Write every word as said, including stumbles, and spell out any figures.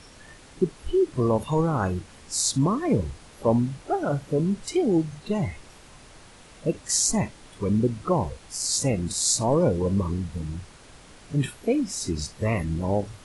The people of Horai smile from birth until death, except when the gods send sorrow among them, and faces then of